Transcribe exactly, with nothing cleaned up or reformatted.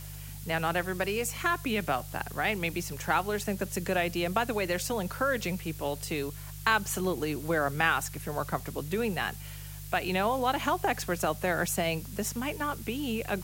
Now, not everybody is happy about that, right? Maybe some travelers think that's a good idea. And by the way, they're still encouraging people to absolutely wear a mask if you're more comfortable doing that. But, you know, a lot of health experts out there are saying this might not be a